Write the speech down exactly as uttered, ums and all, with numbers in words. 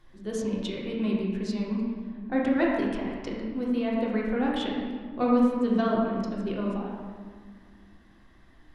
of this nature, it may be presumed, are directly connected with the act of reproduction, or with the development of the ova.